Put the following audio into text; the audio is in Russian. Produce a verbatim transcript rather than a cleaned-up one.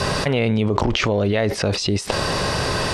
не выкручивала яйца всей страны.